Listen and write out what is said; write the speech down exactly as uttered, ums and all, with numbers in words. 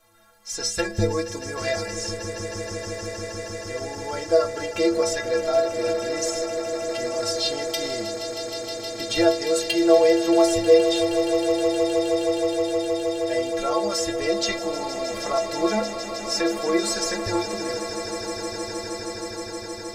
sessenta e oito mil reais. Eu ainda brinquei com a secretária Beatriz que nós tínhamos que pedir a Deus que não entre um acidente. É entrar um acidente com fratura, você foi os sessenta e oito mil.